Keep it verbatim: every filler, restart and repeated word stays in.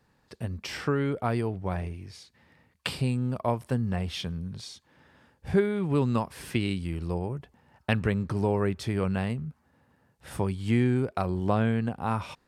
and true are your ways, King of the nations. Who will not fear you, Lord, and bring glory to your name? For you alone are